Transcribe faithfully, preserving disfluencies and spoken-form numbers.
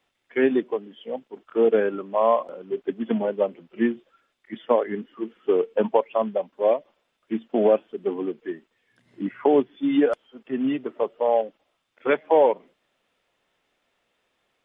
créer les conditions pour que réellement les petites et moyennes entreprises, qui sont une source importante d'emploi, puissent pouvoir se développer. Il faut aussi soutenir de façon très forte